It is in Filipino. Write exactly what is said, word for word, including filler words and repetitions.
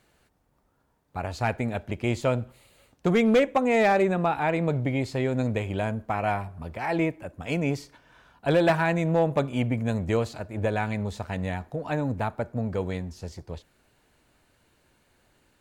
Para sa ating application, tuwing may pangyayari na maaaring magbigay sa iyo ng dahilan para magalit at mainis, alalahanin mo ang pag-ibig ng Diyos at idalangin mo sa Kanya kung anong dapat mong gawin sa sitwasyon.